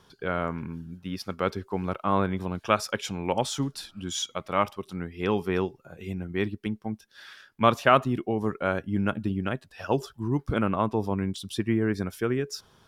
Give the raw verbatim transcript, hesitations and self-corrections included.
Um, die is naar buiten gekomen naar aanleiding van een class action lawsuit. Dus uiteraard wordt er nu heel veel uh, heen en weer gepingpongd. Maar het gaat hier over uh, Uni- de United Health Group en een aantal van hun subsidiaries en affiliates.